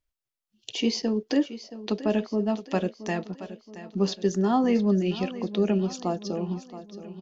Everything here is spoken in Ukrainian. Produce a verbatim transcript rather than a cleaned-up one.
Вчися у тих, хто перекладав перед тебе, бо спізнали й вони гіркоту ремесла цього.